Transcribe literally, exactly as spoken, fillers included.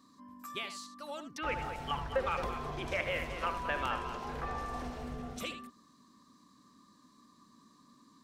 Yes, go on, do it. Lock them up. Yes, lock them up. Take